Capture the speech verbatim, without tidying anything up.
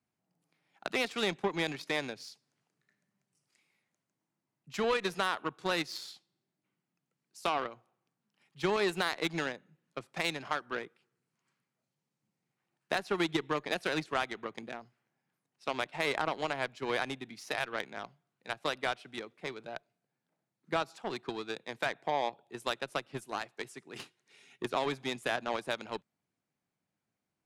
I think it's really important we understand this. Joy does not replace sorrow. Joy is not ignorant of pain and heartbreak. That's where we get broken. That's at least where I get broken down. So I'm like, hey, I don't want to have joy. I need to be sad right now. And I feel like God should be okay with that. God's totally cool with it. In fact, Paul is like, that's like his life, basically, is always being sad and always having hope.